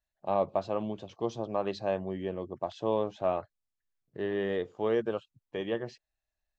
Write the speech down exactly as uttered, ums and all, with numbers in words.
Ah, pasaron muchas cosas, nadie sabe muy bien lo que pasó, o sea, eh, fue de los, te diría que sí,